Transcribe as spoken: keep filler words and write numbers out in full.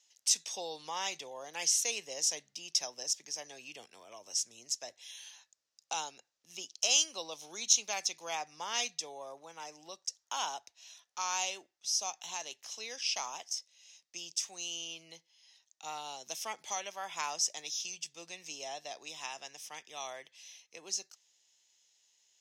to pull my door, and I say this, I detail this because I know you don't know what all this means, but um, the angle of reaching back to grab my door, when I looked up, I saw had a clear shot between uh, the front part of our house and a huge bougainvillea that we have in the front yard. It was a